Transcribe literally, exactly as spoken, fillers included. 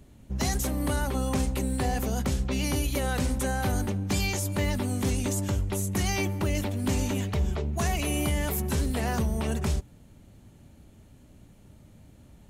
Then tomorrow it can never be undone. These memories will stay with me way after now.